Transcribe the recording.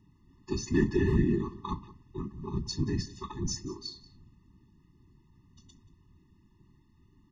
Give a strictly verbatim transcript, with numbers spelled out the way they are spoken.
Das lehnte er jedoch ab und war zunächst vereinslos.